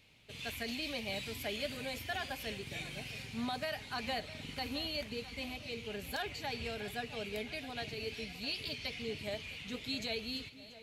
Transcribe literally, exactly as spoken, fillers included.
तसल्ली में है तो सही है, दोनों इस तरह तसल्ली करेंगे। मगर अगर कहीं ये देखते हैं कि इनको रिज़ल्ट चाहिए और रिज़ल्ट ओरिएंटेड होना चाहिए, तो ये एक टेक्निक है जो की जाएगी।